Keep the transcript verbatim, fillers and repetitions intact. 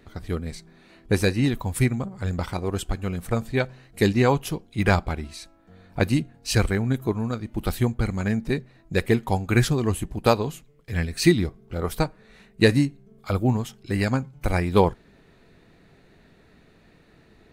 vacaciones. Desde allí le confirma al embajador español en Francia que el día ocho irá a París. Allí se reúne con una diputación permanente de aquel Congreso de los Diputados, en el exilio, claro está, y allí algunos le llaman traidor.